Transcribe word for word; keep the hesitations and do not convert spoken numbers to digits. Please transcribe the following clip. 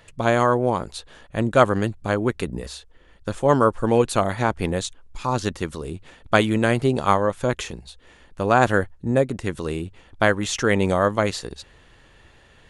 by our wants, and government by wickedness. The former promotes our happiness positively by uniting our affections, the latter negatively by restraining our vices.